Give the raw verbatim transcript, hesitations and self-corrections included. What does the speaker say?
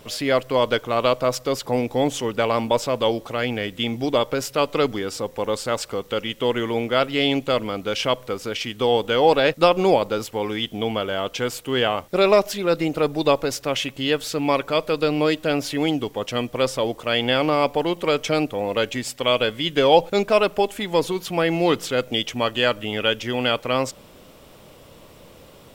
Siartu a declarat astăzi că un consul de la Ambasada Ucrainei din Budapesta trebuie să părăsească teritoriul Ungariei în termen de șaptezeci și două de ore, dar nu a dezvăluit numele acestuia. Relațiile dintre Budapesta și Kiev sunt marcate de noi tensiuni după ce în presa ucraineană a apărut recent o înregistrare video în care pot fi văzuți mai mulți etnici maghiari din regiunea Trans